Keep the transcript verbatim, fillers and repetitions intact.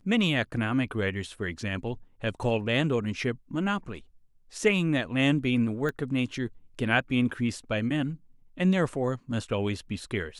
Many economic writers, for example, have called land ownership monopoly, saying that land being the work of nature cannot be increased by men and therefore must always be scarce.